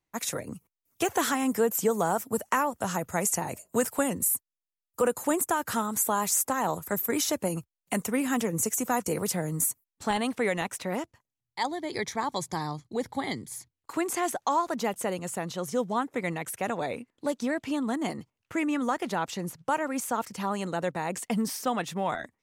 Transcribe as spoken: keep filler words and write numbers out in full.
manufacturing. Get the high-end goods you'll love without the high price tag with Quince. Go to quince.com slash style for free shipping and three sixty-five day returns. Planning for your next trip? Elevate your travel style with Quince. Quince has all the jet-setting essentials you'll want for your next getaway, like European linen, premium luggage options, buttery soft Italian leather bags, and so much more.